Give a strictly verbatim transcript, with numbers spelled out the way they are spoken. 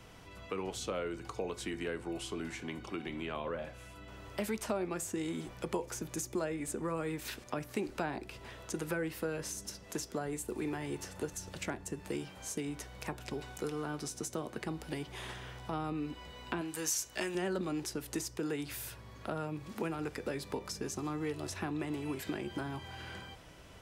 but also the quality of the overall solution, including the R F. Every time I see a box of displays arrive, I think back to the very first displays that we made that attracted the seed capital that allowed us to start the company. Um, and there's an element of disbelief um, when I look at those boxes and I realise how many we've made now.